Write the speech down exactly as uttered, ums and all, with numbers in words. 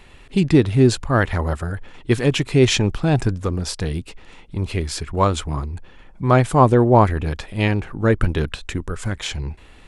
He did his part, however. If education planted the mistake, in case it was one, my father watered it and ripened it to perfection.